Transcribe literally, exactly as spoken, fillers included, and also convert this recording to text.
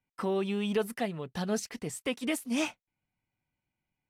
こういう色使いも楽しくて素敵ですね。